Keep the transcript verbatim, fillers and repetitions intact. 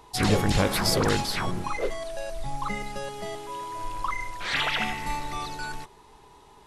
some different types of swords.